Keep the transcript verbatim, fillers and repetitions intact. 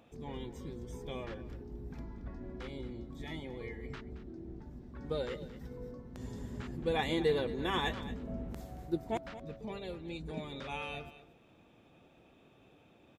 going to start in January, but but I ended up not. The point the point of me going live